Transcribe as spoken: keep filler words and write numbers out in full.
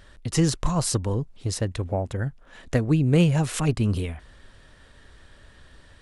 "It is possible," he said to Walter, "that we may have fighting here."